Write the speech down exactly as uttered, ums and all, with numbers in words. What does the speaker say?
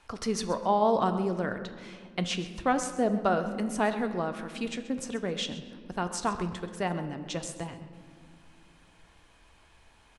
Faculties were all on the alert, and she thrust them both inside her glove for future consideration without stopping to examine them just then.